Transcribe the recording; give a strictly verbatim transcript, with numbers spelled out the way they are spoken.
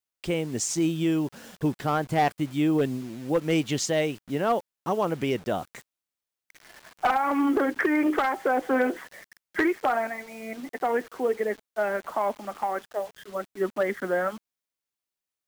came to see you, who contacted you, and what made you say, you know, I want to be a duck? Um, the recruiting process is pretty fun. I mean, it's always cool to get a, a call from a college coach who wants you to play for them.